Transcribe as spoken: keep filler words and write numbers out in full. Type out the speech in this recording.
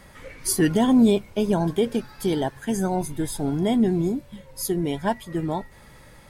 Ce dernier ayant détecté la présence de son ennemi se met rapidement